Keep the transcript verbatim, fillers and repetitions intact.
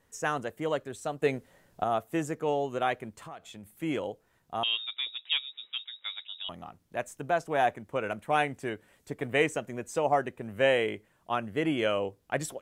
sounds. I feel like there's something uh, physical that I can touch and feel um, going on. That's the best way I can put it. I'm trying to, to convey something that's so hard to convey on video. I just want